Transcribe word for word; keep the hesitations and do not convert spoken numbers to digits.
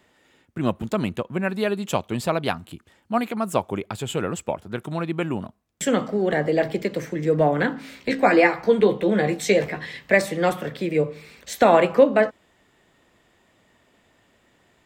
Primo appuntamento venerdì alle diciotto in Sala Bianchi. Monica Mazzoccoli, assessore allo sport del Comune di Belluno. Sono a cura dell'architetto Fulvio Bona, il quale ha condotto una ricerca presso il nostro archivio storico